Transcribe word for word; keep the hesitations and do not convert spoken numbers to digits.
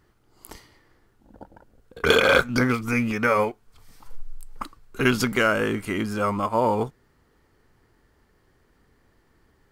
Uh, next thing you know, there's a guy who came down the hall.